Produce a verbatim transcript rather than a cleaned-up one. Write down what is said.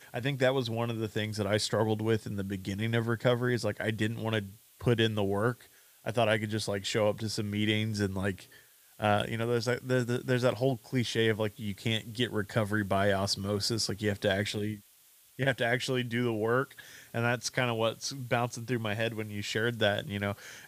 I think that was one of the things that I struggled with in the beginning of recovery is like, I didn't want to put in the work. I thought I could just like show up to some meetings and like, uh, you know, there's like, there's, there's that whole cliche of like, you can't get recovery by osmosis. Like you have to actually, you have to actually do the work. And that's kind of what's bouncing through my head when you shared that. And, you know,